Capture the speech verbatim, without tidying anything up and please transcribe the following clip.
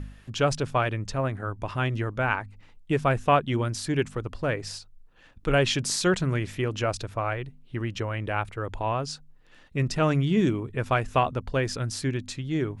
justified in telling her behind your back if I thought you unsuited for the place. But I should certainly feel justified, he rejoined after a pause, in telling you if I thought the place unsuited to you.